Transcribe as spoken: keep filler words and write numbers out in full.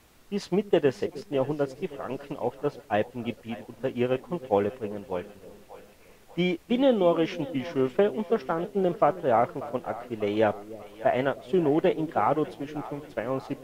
bis Mitte des sechsten Jahrhunderts die Franken auch das Alpengebiet unter ihre Kontrolle bringen wollten. Die binnennorischen Bischöfe unterstanden dem Patriarchen von Aquileia bei einer Synode in Grado zwischen fünfhundertzweiundsiebzig